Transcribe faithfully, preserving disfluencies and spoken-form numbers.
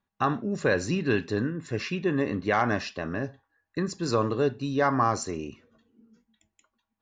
Am Ufer siedelten verschiedene Indianerstämme, insbesondere die Yamasee.